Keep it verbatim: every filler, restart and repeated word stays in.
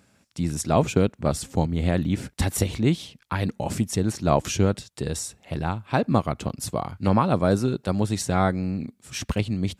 dieses Laufshirt, was vor mir her lief, tatsächlich ein offizielles Laufshirt des Heller Halbmarathons war. Normalerweise, da muss ich sagen, sprechen mich